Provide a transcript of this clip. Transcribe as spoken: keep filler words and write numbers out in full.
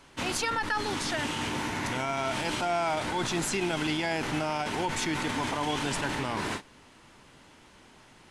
И чем это лучше? Это очень сильно влияет на общую теплопроводность окна.